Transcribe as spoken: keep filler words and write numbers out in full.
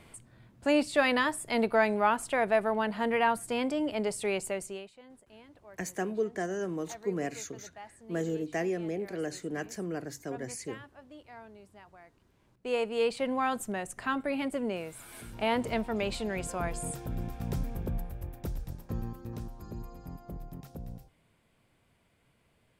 Please join us in a growing roster of over one hundred outstanding industry associations and organizations. Està envoltada de molts comerços, majoritàriament relacionats amb la restauració. The aviation world's most comprehensive news and information resource.